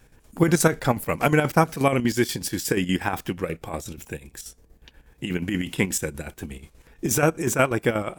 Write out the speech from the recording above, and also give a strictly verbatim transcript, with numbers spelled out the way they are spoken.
Where does that come from? I mean, I've talked to a lot of musicians who say you have to write positive things. Even B B King said that to me. Is that is that like a